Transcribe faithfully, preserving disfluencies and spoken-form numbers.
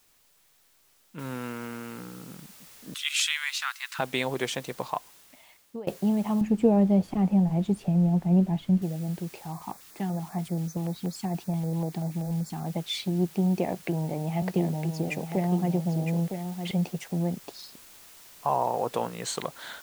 嗯，是因为夏天探冰会对身体不好。对，因为他们说就要在夏天来之前，你要赶紧把身体的温度调好。这样的话，就是说是夏天如果到时候你想要再吃一丁点儿冰的，你还可以能接受，不然的话就很容易身体出问题。哦，我懂你意思了。